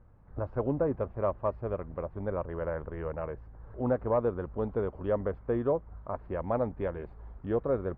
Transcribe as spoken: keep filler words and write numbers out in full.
la segunda y tercera fase de recuperación de la ribera del río Henares. Una que va desde el puente de Julián Besteiro hacia Manantiales y otra desde el